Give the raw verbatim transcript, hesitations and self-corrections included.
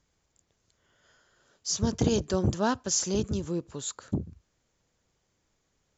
смотреть дом два последний выпуск